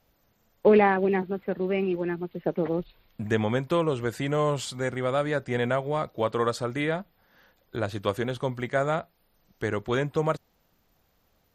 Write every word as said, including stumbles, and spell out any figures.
Hola, buenas noches Rubén y buenas noches a todos. De momento los vecinos de Rivadavia tienen agua cuatro horas al día, la situación es complicada, pero pueden tomar